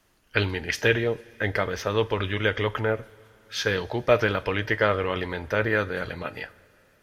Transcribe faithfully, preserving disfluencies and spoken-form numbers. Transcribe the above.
El ministerio, encabezado por Julia Klöckner, se ocupa de la política agroalimentaria de Alemania.